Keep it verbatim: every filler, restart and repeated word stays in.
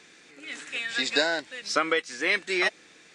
She's done. Some bitch is empty.